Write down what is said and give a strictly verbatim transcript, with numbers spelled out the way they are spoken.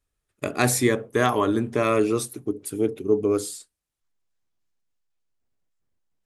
اسيا بتاع، ولا انت جاست كنت سافرت اوروبا بس؟